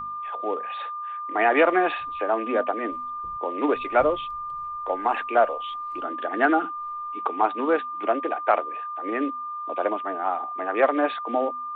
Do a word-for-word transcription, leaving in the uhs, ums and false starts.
y jueves. Mañana viernes será un día también con nubes y claros, con más claros durante la mañana y con más nubes durante la tarde. También notaremos mañana, mañana viernes como